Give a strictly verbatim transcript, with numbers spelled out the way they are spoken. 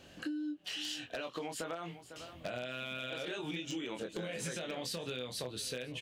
Alors comment ça va? euh, Parce que là vous venez de jouer en fait. Ouais, c'est ça, là on sort de, on sort de scène.